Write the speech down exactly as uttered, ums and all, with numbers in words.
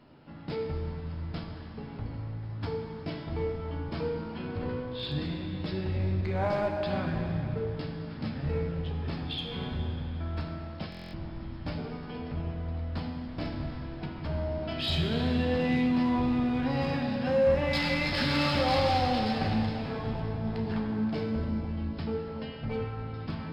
Seems ain't got time for ambition. Sure they would if they could only know.